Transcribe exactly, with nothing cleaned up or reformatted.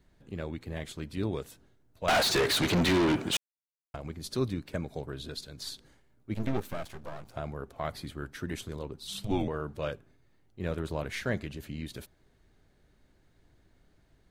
you know, we can actually deal with plastics. We can do, we can still do chemical resistance. We can do a faster bond time where epoxies were traditionally a little bit slower, but, you know, there was a lot of shrinkage if you used a